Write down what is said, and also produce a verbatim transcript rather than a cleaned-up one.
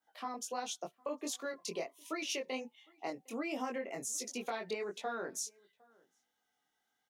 com slash the focus group to get free shipping and three hundred sixty-five day returns.